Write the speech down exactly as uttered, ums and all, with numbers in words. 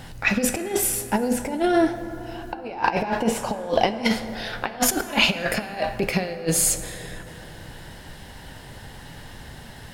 I was gonna, I was gonna, oh yeah, I got this cold, and then I also got a haircut because